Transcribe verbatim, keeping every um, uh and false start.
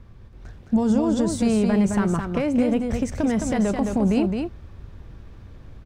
Bonjour, je suis Vanessa Marquez, directrice commerciale de Confondi.